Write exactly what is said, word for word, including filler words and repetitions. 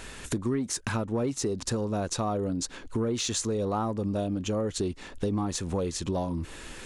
If the Greeks had waited till their tyrants graciously allowed them their majority, they might have waited long.